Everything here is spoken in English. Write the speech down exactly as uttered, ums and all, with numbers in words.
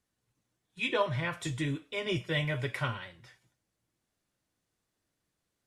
You don't have to do anything of the kind.